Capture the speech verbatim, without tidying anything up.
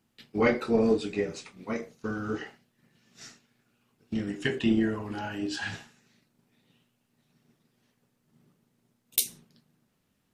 white clothes against white fur, nearly fifteen-year-old eyes.